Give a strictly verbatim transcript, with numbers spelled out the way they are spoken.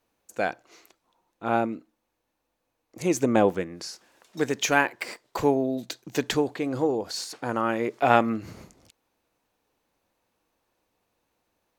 that. Um, here's the Melvins with a track called The Talking Horse, and I um